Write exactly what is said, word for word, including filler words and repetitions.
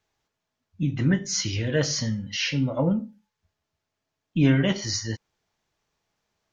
Yeddem-d seg gar-asen Cimɛun, yerra-t sdat-s.